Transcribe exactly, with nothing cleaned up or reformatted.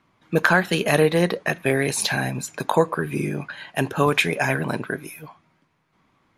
McCarthy edited, at various times, the "Cork Review" and "Poetry Ireland Review".